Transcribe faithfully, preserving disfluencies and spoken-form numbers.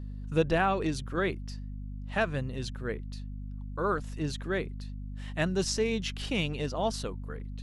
The Tao is great, heaven is great, earth is great, and the sage king is also great.